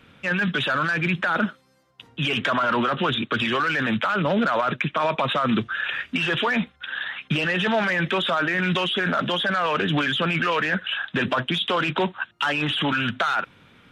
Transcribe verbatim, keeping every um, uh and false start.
empezaron a gritar y el camarógrafo pues, pues hizo lo elemental, ¿no? Grabar qué estaba pasando y se fue. Y en ese momento salen dos, dos senadores, Wilson y Gloria, del Pacto Histórico, a insultar